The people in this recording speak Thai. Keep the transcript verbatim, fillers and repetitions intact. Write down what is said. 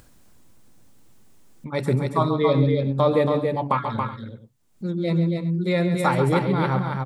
หมายถึงตอนเรียนตอนเรียนมปลายเรียนเรียนเรียนสายวิทย์มาครับ